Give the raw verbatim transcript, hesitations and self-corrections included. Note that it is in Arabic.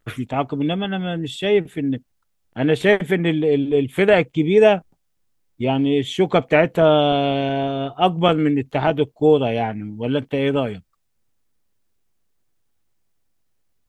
مش متعاقب. انما انا ما- مش شايف ان، انا شايف ان ال- ال- الفرق الكبيره يعني الشوكه بتاعتها اكبر من اتحاد الكوره يعني. ولا انت ايه رايك؟